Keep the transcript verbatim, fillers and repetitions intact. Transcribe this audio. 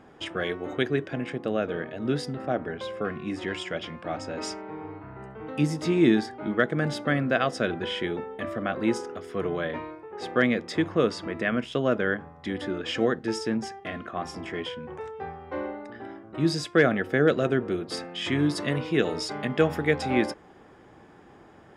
Spray will quickly penetrate the leather and loosen the fibers for an easier stretching process. Easy to use, we recommend spraying the outside of the shoe and from at least a foot away. Spraying it too close may damage the leather due to the short distance and concentration. Use the spray on your favorite leather boots, shoes, and heels, and don't forget to use